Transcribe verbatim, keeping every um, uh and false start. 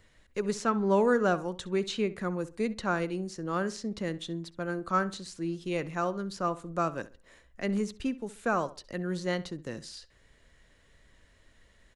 It was some lower level to which he had come with good tidings and honest intentions, but unconsciously he had held himself above it, and his people felt and resented this.